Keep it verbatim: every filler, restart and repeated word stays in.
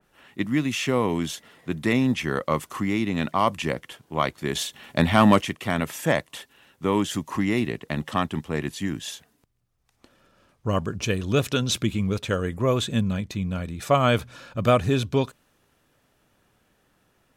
It really shows the danger of creating an object like this and how much it can affect those who create it and contemplate its use. Robert J. Lifton speaking with Terry Gross in nineteen ninety-five about his book